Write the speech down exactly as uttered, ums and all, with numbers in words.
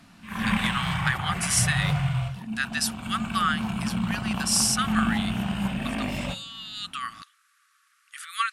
You know, I want to say that this one line is really the summary of the whole